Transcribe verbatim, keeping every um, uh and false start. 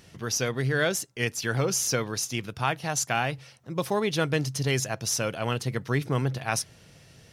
We're Sober Heroes. It's your host, Sober Steve, the podcast guy. And before we jump into today's episode, I want to take a brief moment to ask